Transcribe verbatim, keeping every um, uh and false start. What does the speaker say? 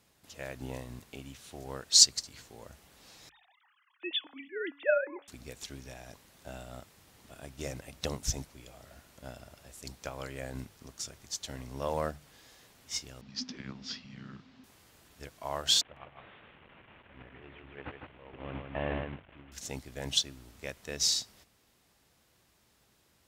C A D yen eighty-four sixty-four. If we get through that, uh, again, I don't think we are. Uh, I think dollar yen looks like it's turning lower. You see all these tails here. There are stops. There is a rivet below one, and we think eventually we will get this.